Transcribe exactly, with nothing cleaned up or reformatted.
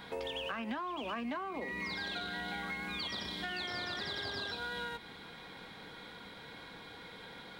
I know, I know.